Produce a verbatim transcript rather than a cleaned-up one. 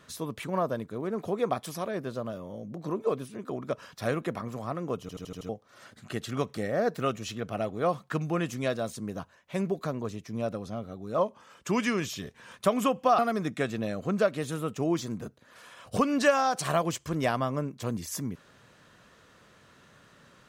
있어도 피곤하다니까요. 왜냐면 거기에 맞춰 살아야 되잖아요. 뭐 그런 게 어디 있습니까? 우리가 자유롭게 방송하는 거죠. 이렇게 즐겁게 들어주시길 바라고요. 근본이 중요하지 않습니다. 행복한 것이 중요하다고 생각하고요. 조지훈 씨, 정수 오빠 사람이 느껴지네요. 혼자 계셔서 좋으신 듯. 혼자 잘하고 싶은 야망은 전 있습니다.